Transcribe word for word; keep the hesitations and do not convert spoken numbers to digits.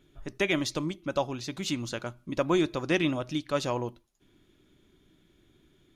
et tegemist on mitmetahulise küsimusega, mida mõjutavad erinevad liiki asjaolud.